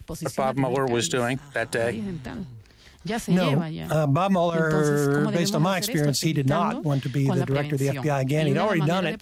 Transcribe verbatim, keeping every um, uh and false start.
what Bob Mueller was doing that day? No, uh, Bob Mueller, based on my experience, he did not want to be the director of the F B I again. He'd already done it